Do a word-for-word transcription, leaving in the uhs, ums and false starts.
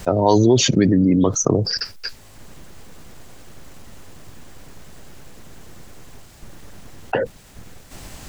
Ya ağzıma sürmedim diyeyim baksana.